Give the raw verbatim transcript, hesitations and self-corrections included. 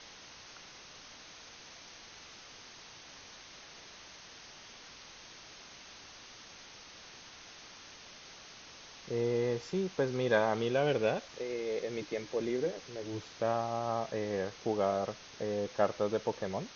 Eh, sí, pues mira, a mí la verdad, eh, en mi tiempo libre me gusta eh, jugar eh, cartas de Pokémon.